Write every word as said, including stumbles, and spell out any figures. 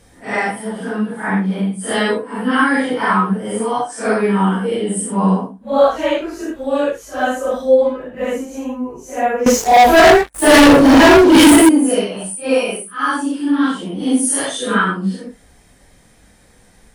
uh, to film befriending. So I've narrowed it down, but there's lots going on. I've been in support. What type of support does the home visiting service offer? So the home visiting service is, as you can imagine, in such demand.